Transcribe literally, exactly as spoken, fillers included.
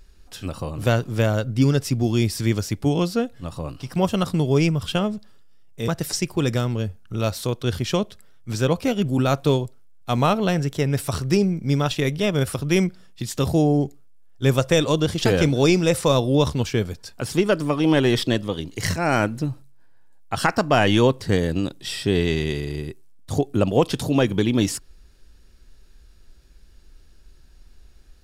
נכון. וה, והדיון הציבורי סביב הסיפור הזה. נכון. כי כמו שאנחנו רואים עכשיו, מה תפסיקו לגמרי לעשות רכישות, וזה לא כי הרגולטור אמר להם, זה כי הם מפחדים ממה שיגיע, ומפחדים שיצטרכו לבטל עוד רכישה, כן. כי הם רואים לאיפה הרוח נושבת. אז סביב הדברים האלה יש שני דברים. אחד, אחת הבעיות הן שלמרות שתחום ההגבלים העסקיים,